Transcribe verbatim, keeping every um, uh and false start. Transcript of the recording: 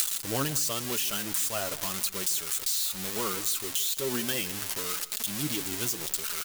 The morning sun was shining flat upon its white surface, and the words, which still remained, were immediately visible to her.